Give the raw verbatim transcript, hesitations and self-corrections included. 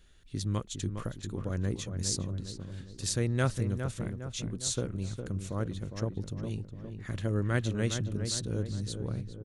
He is much too practical by nature, Miss Sanders, to say nothing of the fact that she would certainly have confided her trouble to me, had her imagination been stirred in this way.